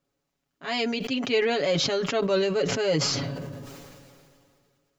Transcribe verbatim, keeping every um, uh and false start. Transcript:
I am meeting Tyrell at Shelton Boulevard first